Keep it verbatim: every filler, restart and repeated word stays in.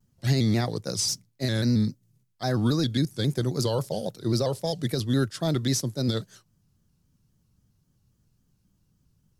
hanging out with us. And I really do think that it was our fault. It was our fault because we were trying to be something that